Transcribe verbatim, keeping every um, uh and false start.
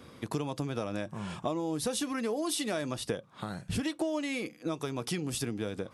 車止めたらね、うん、あの久しぶりに恩師に会いまして、はい、首里高になんか今勤務してるみたいで、